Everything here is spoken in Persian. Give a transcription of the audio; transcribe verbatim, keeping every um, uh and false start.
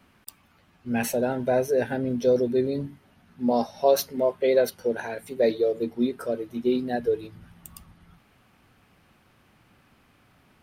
مثلا وضع همین جا رو ببین، ماه‌هاست ما غیر از پرحرفی و یاوه‌گویی کار دیگه‌ای نداریم.